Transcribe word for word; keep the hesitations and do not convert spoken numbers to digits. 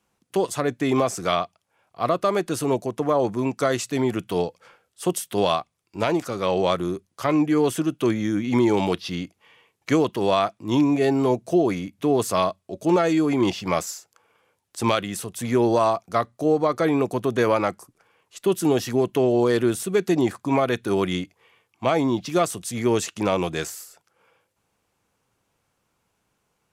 とされていますが、改めてその言葉を分解してみると、卒とは何かが終わる、完了するという意味を持ち、業とは人間の行為、動作、行いを意味します。つまり卒業は学校ばかりのことではなく、一つの仕事を終えるすべてに含まれており、毎日が卒業式なのです。